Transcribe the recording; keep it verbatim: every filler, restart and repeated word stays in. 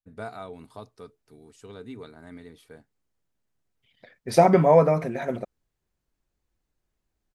بقى ونخطط والشغلة دي، ولا هنعمل ايه؟ مش فاهم. يا صاحبي ما هو دوت اللي احنا